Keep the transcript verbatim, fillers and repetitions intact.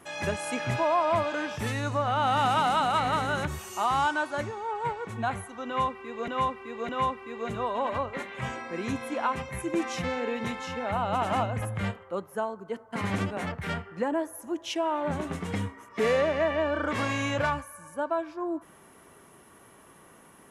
до сих пор жива. Она зовет нас вновь и вновь и вновь и вновь прийти от вечерний час, тот зал, где танго для нас звучало в первый раз. Завожу